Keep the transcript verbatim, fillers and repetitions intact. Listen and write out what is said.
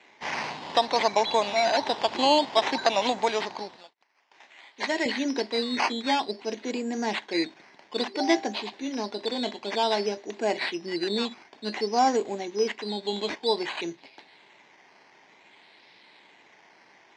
Там тоже балкон, этот окно посыпано, ну, более уже крупно. Зараз жінка та її сім'я у квартирі не мешкають. Кореспондентам Суспільного Катерина показала, як у перші дні війни ночували у найближчому бомбосховищі.